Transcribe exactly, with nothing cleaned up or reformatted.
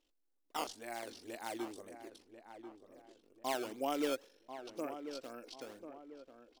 Ah, je voulais, je voulais aller aux Olympiques. Ah ouais, moi là, c'est un, c'est un, c'est un,